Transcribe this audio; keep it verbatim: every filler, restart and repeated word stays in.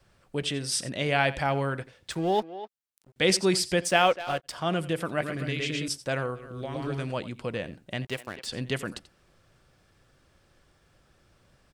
which is an A I-powered tool, basically spits out a ton of different recommendations that are longer than what you put in and different and different.